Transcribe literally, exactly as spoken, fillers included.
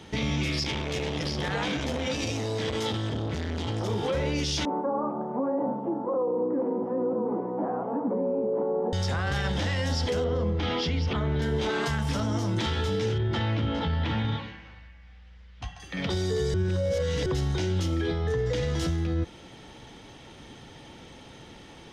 It's not me. The way she talks when she's spoken to. It's after me. Time has come. She's under my thumb.